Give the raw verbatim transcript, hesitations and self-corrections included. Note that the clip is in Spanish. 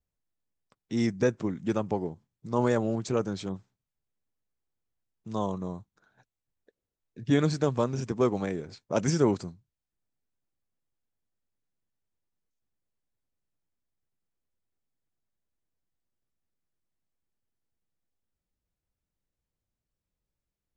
Y Deadpool, yo tampoco. No me llamó mucho la atención. No, no. Es que yo no soy tan fan de ese tipo de comedias. ¿A ti sí te gustan?